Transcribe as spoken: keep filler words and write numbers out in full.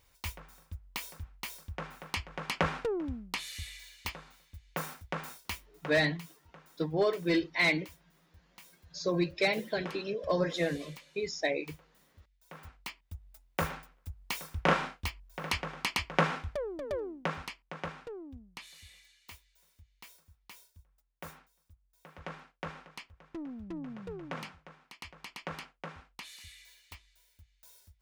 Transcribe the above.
When the war will end so we can continue our journey, he sighed.